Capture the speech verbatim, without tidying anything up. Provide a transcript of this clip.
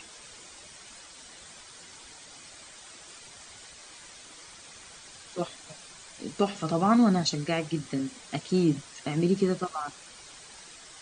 تحفة. تحفة طبعا، وانا هشجعك جدا اكيد. اعملي كده طبعا.